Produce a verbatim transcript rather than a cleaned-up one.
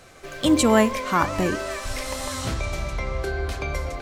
Enjoy Heartbeat.